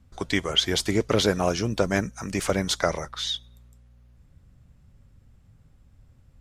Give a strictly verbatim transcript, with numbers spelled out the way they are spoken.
consecutives i estigué present a l'Ajuntament amb diferents càrrecs.